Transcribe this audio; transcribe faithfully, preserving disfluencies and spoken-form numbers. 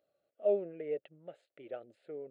Only it must be done soon.